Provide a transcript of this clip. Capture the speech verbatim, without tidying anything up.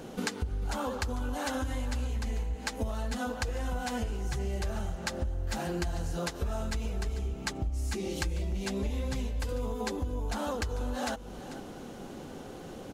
Hakuna wengine wanapewa izira kanazopa mimi, sijui ni mimi tu. Hakuna